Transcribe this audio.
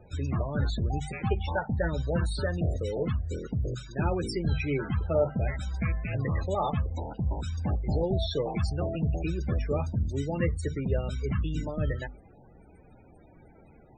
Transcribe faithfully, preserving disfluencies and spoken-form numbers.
B minor, so we need to pitch that down one semitone. Now it's in G, perfect. And the clap is also, it's not in key of the track. We want it to be um, in E minor now.